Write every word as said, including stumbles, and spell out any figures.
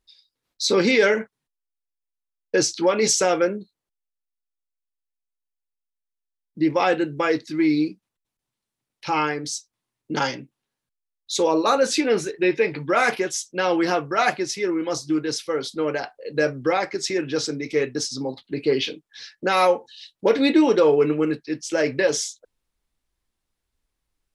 So here is twenty-seven divided by three times nine. So a lot of students, they think brackets, now we have brackets here, we must do this first. No, that the brackets here just indicate this is multiplication. Now, what we do though, when, when it, it's like this,